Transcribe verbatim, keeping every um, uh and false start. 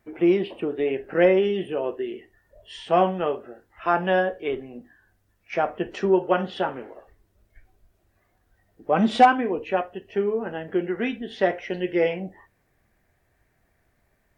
Please to the praise or the song of Hannah in chapter two of First Samuel. First Samuel chapter two, and I'm going to read the section again.